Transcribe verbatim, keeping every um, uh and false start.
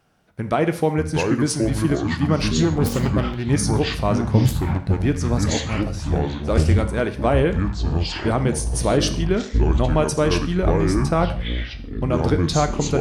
Wenn beide vor dem letzten Spiel wissen, wie, viele, wie man spielen muss, damit man in die nächste Gruppenphase kommt, dann wird sowas auch mal passieren. Sag ich dir ganz ehrlich, weil wir haben jetzt zwei Spiele, nochmal zwei Spiele am nächsten Tag und am dritten Tag kommt dann